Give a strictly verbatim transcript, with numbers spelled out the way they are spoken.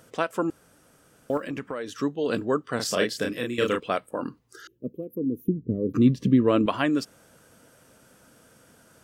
platform more enterprise Drupal and WordPress sites than any other platform. A platform with superpowers needs to be run behind the